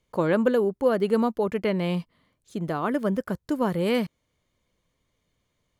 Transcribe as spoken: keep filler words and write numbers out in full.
குழம்புல உப்பு அதிகமா போட்டுட்டேனே, இந்த ஆளு வந்து கத்துவாரே.